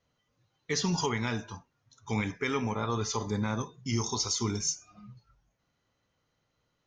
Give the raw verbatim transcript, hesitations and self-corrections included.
Es un joven alto, con el pelo morado desordenado y ojos azules.